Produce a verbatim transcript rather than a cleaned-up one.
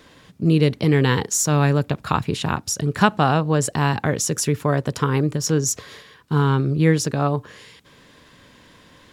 needed internet. So I looked up coffee shops, and Cuppa was at Art six three four at the time. This was um, years ago.